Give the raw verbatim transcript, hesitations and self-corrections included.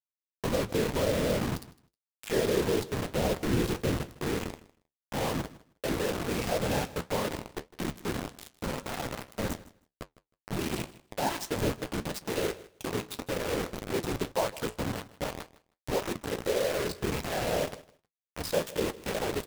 like their land, share their wisdom about the music industry, um, and then we have an after party that features the last event that we just did two weeks ago was a departure from that. What we did there is we had essentially, you know, we